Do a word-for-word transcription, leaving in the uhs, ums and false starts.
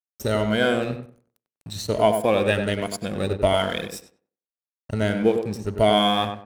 there on my own. Just thought I'll follow them, they must know where the bar is. And then walked into the bar,